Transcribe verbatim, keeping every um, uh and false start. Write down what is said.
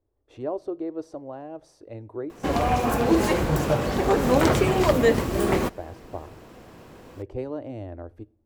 She also gave us some laughs and great fast five. Michaela Ann, our